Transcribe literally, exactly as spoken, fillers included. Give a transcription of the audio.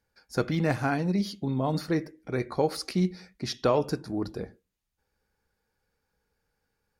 Sabine Heinrich und Manfred Rekowski gestaltet wurde.